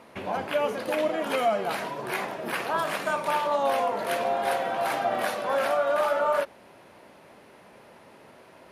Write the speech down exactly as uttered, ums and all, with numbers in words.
Aki on se tuurinlyöjä. Vastapalo!